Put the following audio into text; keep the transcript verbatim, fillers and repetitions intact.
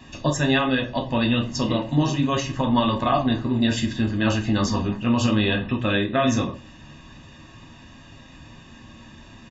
Oceniamy odpowiednio co do możliwości formalno-prawnych, również i w tym wymiarze finansowym, że możemy je tutaj realizować.